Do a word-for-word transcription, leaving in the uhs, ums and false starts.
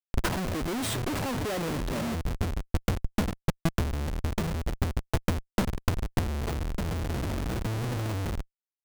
Français russe ou français américain.